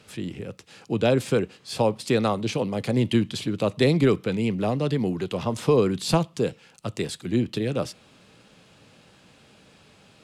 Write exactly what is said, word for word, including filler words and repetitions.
frihet. Och därför sa Sten Andersson, man kan inte utesluta att den gruppen är inblandad i mordet, och han förutsatte att det skulle utredas.